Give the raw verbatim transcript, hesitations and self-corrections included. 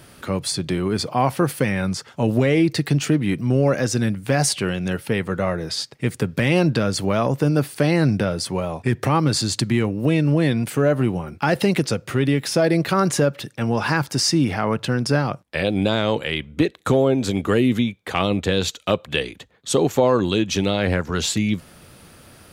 hopes to do is offer fans a way to contribute more as an investor in their favorite artist. If the band does well, then the fan does well. It promises to be a win-win for everyone. I think it's a pretty exciting concept, and we'll have to see how it turns out. And now a Bitcoins and Gravy contest update. So far, Lidge and I have received